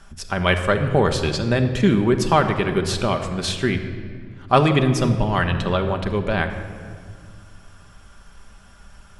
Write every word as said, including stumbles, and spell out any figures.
I might frighten horses, and then, too, it's hard to get a good start from the street. I'll leave it in some barn until I want to go back.